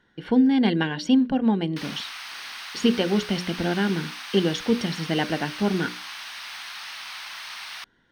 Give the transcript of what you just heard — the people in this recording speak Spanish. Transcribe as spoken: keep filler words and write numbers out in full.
Difunden el magazine por momentos. Si te gusta este programa y lo escuchas desde la plataforma